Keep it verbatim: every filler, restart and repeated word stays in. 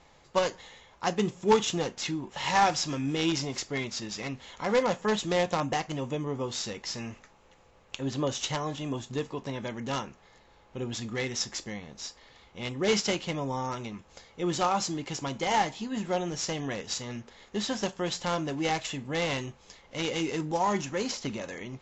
But I've been fortunate to have some amazing experiences, and I ran my first marathon back in November of oh six, and it was the most challenging, most difficult thing I've ever done, but it was the greatest experience. And race day came along, and it was awesome because my dad, he was running the same race, and this was the first time that we actually ran a, a, a large race together, and